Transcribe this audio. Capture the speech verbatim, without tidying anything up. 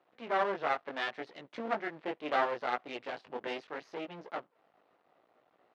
fifty dollars off the mattress and two hundred fifty dollars off the adjustable base for a savings of